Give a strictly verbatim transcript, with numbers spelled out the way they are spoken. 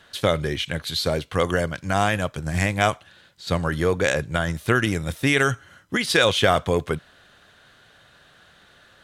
Foundation exercise program at nine up in the Hangout. Summer yoga at nine thirty in the theater. Resale shop open